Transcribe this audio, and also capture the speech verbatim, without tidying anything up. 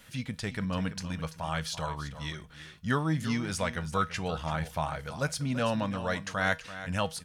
If you could take a moment to leave a five-star review. Your review is like a virtual high five. It lets me know I'm on the right track and helps